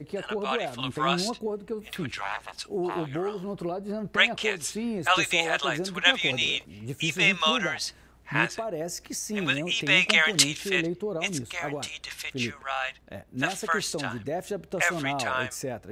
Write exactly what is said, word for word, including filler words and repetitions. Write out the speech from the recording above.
Que acordo é? Não tem nenhum acordo que eu fiz. O, o Boulos, no outro lado, dizendo que tem acordo sim, esse pessoal lá está dizendo que tem acordo. Difícil de provar. Me parece que sim, né? Tem um componente eleitoral nisso. Agora, Felipe, é, nessa questão de déficit habitacional, etcétera,